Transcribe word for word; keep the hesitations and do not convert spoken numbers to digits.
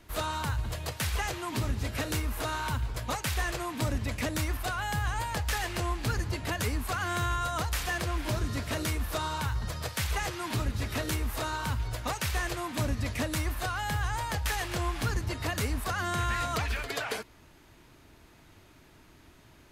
तेनू बुर्ज खलीफा ओ तेनू बुर्ज खलीफा तेनू बुर्ज खलीफा ओ तेनू बुर्ज खलीफा तेनू बुर्ज खलीफा ओ तेनू बुर्ज खलीफा तेनू बुर्ज खलीफा।